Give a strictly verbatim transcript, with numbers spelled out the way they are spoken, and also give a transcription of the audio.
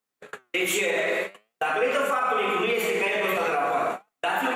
De ce? Datorită faptului că nu este caietul ăsta de rapoarte, dați-l